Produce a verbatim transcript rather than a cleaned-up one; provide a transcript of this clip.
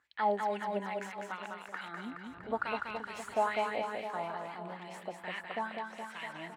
As we unite Father come, look up to the sky of fire and release the background of silence.